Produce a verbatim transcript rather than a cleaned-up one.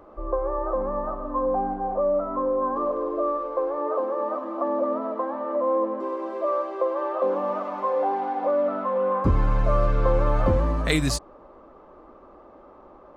Hey, this